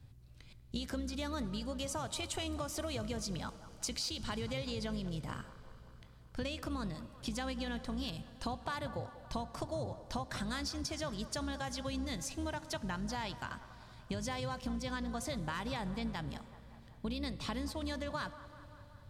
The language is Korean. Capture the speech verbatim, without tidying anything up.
이 금지령은 미국에서 최초인 것으로 여겨지며 즉시 발효될 예정입니다. 블레이크먼은 기자회견을 통해 더 빠르고 더 크고 더 강한 신체적 이점을 가지고 있는 생물학적 남자아이가 여자아이와 경쟁하는 것은 말이 안 된다며 우리는 다른 소녀들과